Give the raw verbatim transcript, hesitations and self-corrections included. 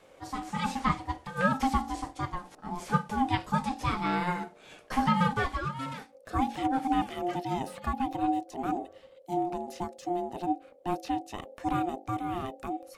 싹 프레시가지고 또 부석부석하고 아니 섰던 게 꽂았잖아. 그거만 봐도 거의 대부분의 밤들이 수거되기는 했지만 인근 지역 주민들은 며칠째 불안에 떨어야 했던